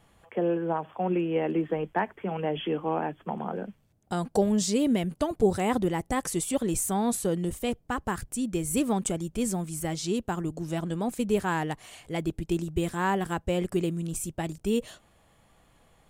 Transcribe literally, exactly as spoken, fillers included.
quels en seront les, les impacts, puis on agira à ce moment-là. Un congé, même temporaire, de la taxe sur l'essence ne fait pas partie des éventualités envisagées par le gouvernement fédéral. La députée libérale rappelle que les municipalités